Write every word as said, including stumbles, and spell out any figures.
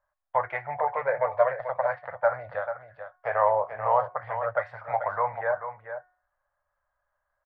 porque es un poco de, bueno, también fue para despertarme y ya, pero no es, por ejemplo, en países como Colombia,